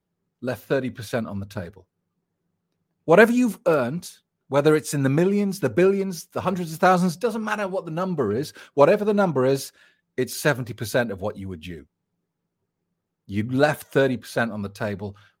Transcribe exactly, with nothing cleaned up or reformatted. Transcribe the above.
left thirty percent on the table. Whatever you've earned, whether it's in the millions, the billions, the hundreds of thousands, doesn't matter what the number is. Whatever the number is, it's seventy percent of what you were due. You left thirty percent on the table.